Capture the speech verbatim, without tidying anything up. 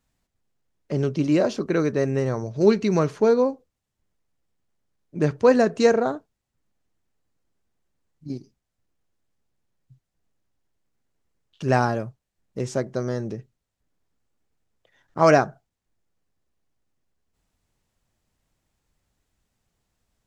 En utilidad yo creo que tendríamos último el fuego, después la tierra y claro, exactamente. Ahora,